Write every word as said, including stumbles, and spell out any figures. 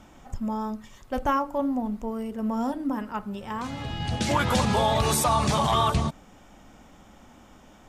mong là tao con mồn bồi là mớn bàn ọt nhẹ bôi con mồn xong nó ọt